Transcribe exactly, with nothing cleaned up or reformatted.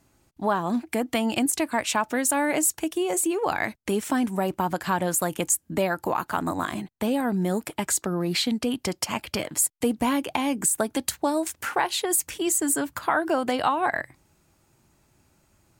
Well, good thing Instacart shoppers are as picky as you are. They find ripe avocados like it's their guac on the line. They are milk expiration date detectives. They bag eggs like the twelve precious pieces of cargo they are.